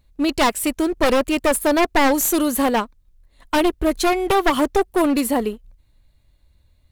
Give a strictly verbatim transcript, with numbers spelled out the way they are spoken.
मी टॅक्सीतून परत येत असताना पाऊस सुरू झाला आणि प्रचंड वाहतूक कोंडी झाली.